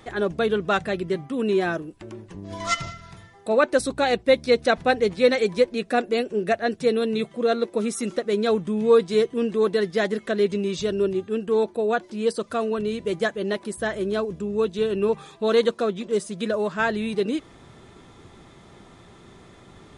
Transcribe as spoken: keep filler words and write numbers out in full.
ano baydol bakaji nder duniyaru ko watta suka e pecce capanɗe jeena e jeɗɗi kamɓe gaɗante noon ni kural ko hisinta ɓe ñawdu woje ɗum ɗo nder jajirka leydi Niger noon ni ɗum ɗo ko watti yeeso kan woni ɓe jaɓe nakkisa e ñawdu woje no horejo kawjiɗo e sigila o haali wiide ni